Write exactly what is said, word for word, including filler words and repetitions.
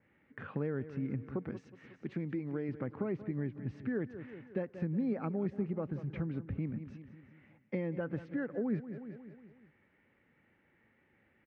clarity and purpose between being raised by Christ, being raised by the Spirit, that to me, I'm always thinking about this in terms of payment. And that the Spirit always